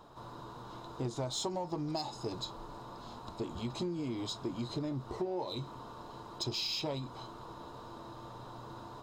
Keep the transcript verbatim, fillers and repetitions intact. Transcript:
Is there some other method that you can use, that you can employ to shape